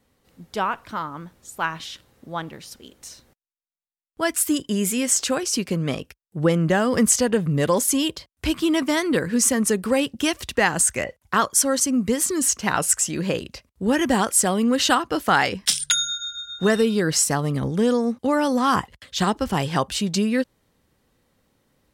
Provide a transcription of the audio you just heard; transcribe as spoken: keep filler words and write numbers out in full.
dot com slash wondersuite. What's the easiest choice you can make? Window instead of middle seat? Picking a vendor who sends a great gift basket? Outsourcing business tasks you hate? What about selling with Shopify? Whether you're selling a little or a lot, Shopify helps you do your